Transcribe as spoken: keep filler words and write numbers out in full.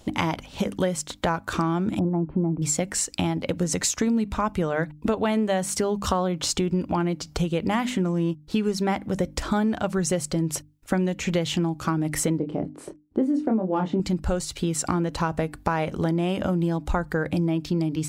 at hitlist dot com in nineteen ninety-six, and it was extremely popular. But when the still college student wanted to take it nationally, he was met with a ton of resistance from the traditional comic syndicates. This is from a Washington Post piece on the topic by Lanae O'Neill Parker in nineteen ninety-six.